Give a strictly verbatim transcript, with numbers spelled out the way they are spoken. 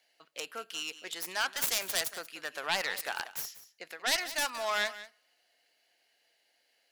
a cookie, which is not the same size cookie that the writers got. If the writers got more,